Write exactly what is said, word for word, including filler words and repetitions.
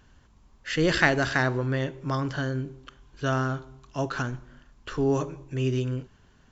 She had have mounted the Orkan to meeting